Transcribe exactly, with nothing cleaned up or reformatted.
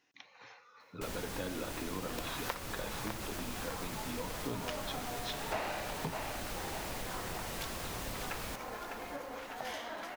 La bretella che ora lo fianca è frutto di interventi otto e novecenteschi.